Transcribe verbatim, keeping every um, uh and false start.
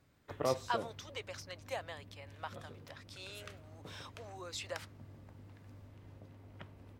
Avant tout des personnalités américaines, Martin Luther King ou, ou euh, Sud-Afrique.